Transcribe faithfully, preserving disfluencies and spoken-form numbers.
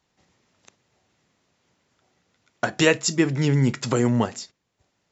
опять тебе в дневник твою мать